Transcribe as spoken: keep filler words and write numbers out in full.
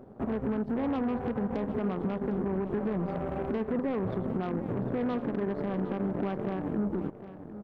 Recomençarem el nostre contacte amb els nostres volguts agents. Recordeu, sisplau, us fem al carrer de Sant Antoni quatre,